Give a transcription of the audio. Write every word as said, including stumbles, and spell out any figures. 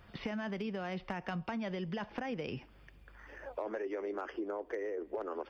se han adherido a esta campaña del Black Friday? Hombre, yo me imagino que, bueno, nos